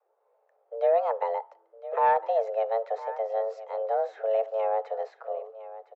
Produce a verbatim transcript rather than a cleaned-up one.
During a ballot, priority is given to citizens and those who live nearer to the school.